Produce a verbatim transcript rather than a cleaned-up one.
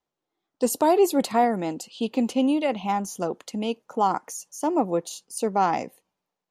Despite his retirement, he continued at Hanslope to make clocks, some of which survive.